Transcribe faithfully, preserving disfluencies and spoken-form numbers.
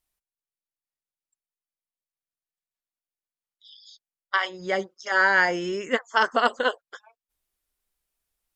Ai ai ai.